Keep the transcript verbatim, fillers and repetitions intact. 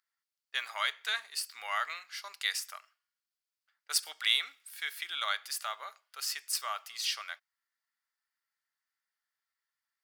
Denn heute ist morgen schon gestern. Das Problem für viele Leute ist aber, dass sie zwar dies schon erkennen,